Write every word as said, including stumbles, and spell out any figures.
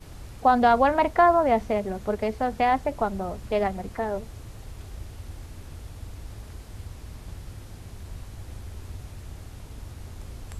Cuando hago el mercado de hacerlo, porque eso se hace cuando llega al mercado.